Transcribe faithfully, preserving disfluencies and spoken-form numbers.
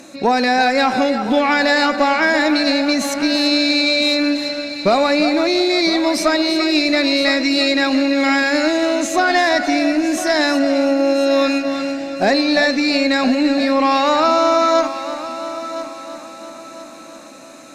ولا يحض على طعام المسكين فويل للمصلين الذين هم عن صلاتهم ساهون الذين هم يراءون